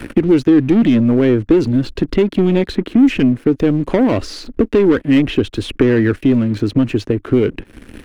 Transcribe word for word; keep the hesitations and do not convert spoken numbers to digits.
It was their duty in the way of business to take you in execution for them costs, but they were anxious to spare your feelings as much as they could.